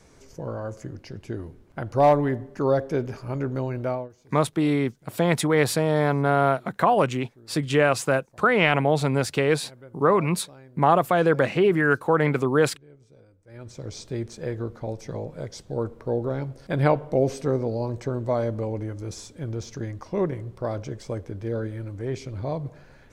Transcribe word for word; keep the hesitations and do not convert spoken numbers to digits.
for our future, too. I'm proud we've directed one hundred million dollars. Must be a fancy way of saying uh, ecology suggests that prey animals, in this case, rodents, modify their behavior according to the risk. Advance our state's agricultural export program and help bolster the long-term viability of this industry, including projects like the Dairy Innovation Hub